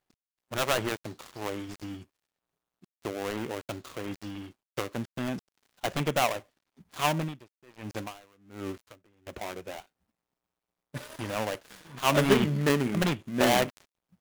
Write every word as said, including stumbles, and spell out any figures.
whenever I hear some crazy story or some crazy circumstance, I think about like how many decisions am I removed from being a part of that? You know, like how many many how many bad